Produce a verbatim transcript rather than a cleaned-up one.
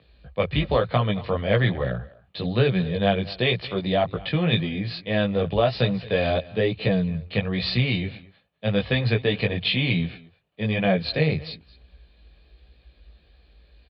But people are coming from everywhere to live in the United States for the opportunities and the blessings that they can, can receive and the things that they can achieve in the United States.